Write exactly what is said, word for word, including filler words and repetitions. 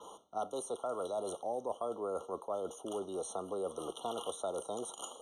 Uh, basic hardware, that is all the hardware required for the assembly of the mechanical side of things.